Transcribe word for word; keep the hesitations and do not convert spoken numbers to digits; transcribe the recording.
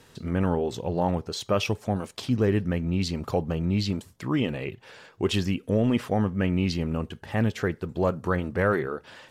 minerals along with a special form of chelated magnesium called magnesium threonate, which is the only form of magnesium known to penetrate the blood-brain barrier